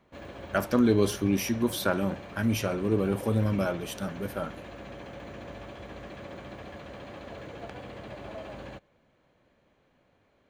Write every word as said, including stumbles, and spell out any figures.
رفتم لباس فروشی، گفت سلام، همین شلوار رو برای خود من برداشتم، بفرمایید.